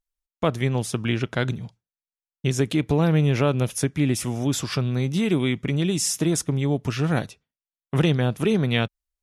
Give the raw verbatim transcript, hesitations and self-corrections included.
Подвинулся ближе к огню. Языки пламени жадно вцепились в высушенное дерево и принялись с треском его пожирать. Время от времени